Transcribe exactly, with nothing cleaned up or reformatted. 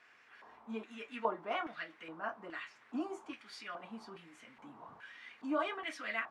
Y, y, y volvemos al tema de las instituciones y sus incentivos. Y hoy en Venezuela